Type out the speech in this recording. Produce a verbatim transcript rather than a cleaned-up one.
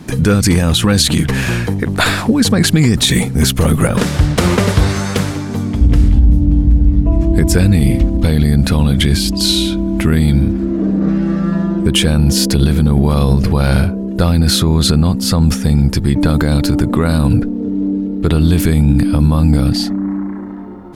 Dirty House Rescue. It always makes me itchy, this program. It's any paleontologist's dream. The chance to live in a world where dinosaurs are not something to be dug out of the ground, but are living among us.